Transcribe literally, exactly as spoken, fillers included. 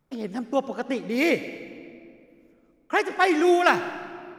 เห็นทำตัวปกติดีใครจะไปรู้ล่ะ